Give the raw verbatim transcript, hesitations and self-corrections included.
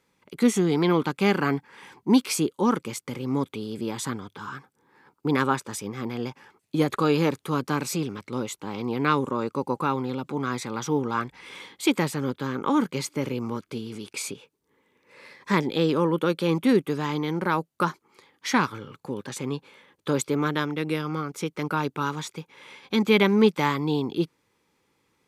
Kysyi minulta kerran, miksi orkesterimotiivia sanotaan. Minä vastasin hänelle, jatkoi Herttuatar silmät loistaen ja nauroi koko kauniilla punaisella suullaan. Sitä sanotaan orkesterimotiiviksi. Hän ei ollut oikein tyytyväinen, raukka. Charles, kultaseni, toisti Madame de Guermantes sitten kaipaavasti. En tiedä mitään niin ik...